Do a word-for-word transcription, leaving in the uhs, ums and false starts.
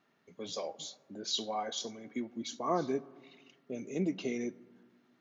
results. This is why so many people responded and indicated